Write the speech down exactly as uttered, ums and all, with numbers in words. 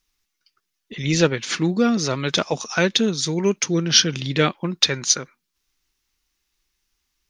Elisabeth Pfluger sammelte auch alte solothurnische Lieder und Tänze.